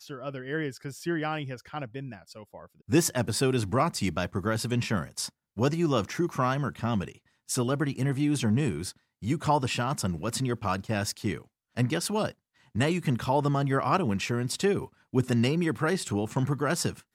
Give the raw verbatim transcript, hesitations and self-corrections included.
or other areas, because Sirianni has kind of been that so far. For this episode is brought to you by Progressive Insurance. Whether you love true crime or comedy, celebrity interviews or news, you call the shots on what's in your podcast queue. And guess what? Now you can call them on your auto insurance too, with the Name Your Price tool from Progressive.